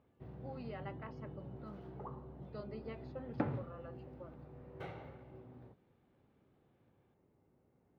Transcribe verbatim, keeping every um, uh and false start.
Huye a la casa con Tom, donde Jackson los acorrala en su cuarto.